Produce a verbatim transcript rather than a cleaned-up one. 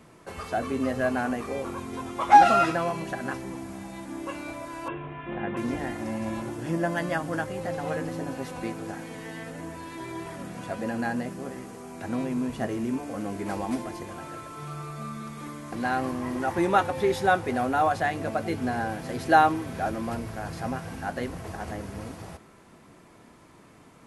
Sabi niya sa nanay ko, ano bang ginawa mo sa anak mo? Sabi niya, eh, ngayon lang nga niya ako nakita, nawala na siya ng respeto sa akin. Sabi ng nanay ko, eh, tanongin mo yung sarili mo kung anong ginawa mo pa sila nagagawa. Nang ako yumakap sa Islam, pinaunawa sa aking kapatid na sa Islam, gaano man kasama, tatay mo, tatay mo.